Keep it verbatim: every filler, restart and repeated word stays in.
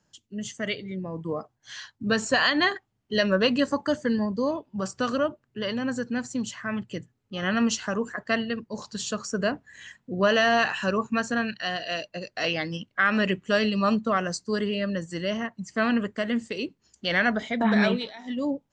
مش فارق لي الموضوع. بس انا لما باجي افكر في الموضوع بستغرب، لان انا ذات نفسي مش هعمل كده. يعني انا مش هروح اكلم اخت الشخص ده، ولا هروح مثلا آ- آ- آ- يعني اعمل ريبلاي لمامته على ستوري هي منزلاها. انت فاهمه انا بتكلم في ايه؟ يعني انا بحب فاهمك. قوي اهله